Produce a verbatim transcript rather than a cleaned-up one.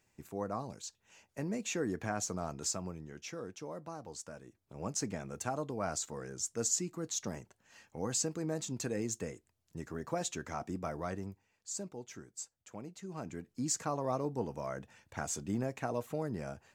four dollars. And make sure you pass it on to someone in your church or Bible study. And once again, the title to ask for is The Secret Strength, or simply mention today's date. You can request your copy by writing Simple Truths, twenty-two hundred East Colorado Boulevard, Pasadena, California,